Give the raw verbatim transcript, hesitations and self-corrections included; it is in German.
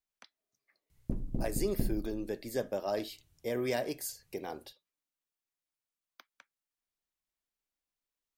Bei Singvögeln wird dieser Bereich "Area X" genannt.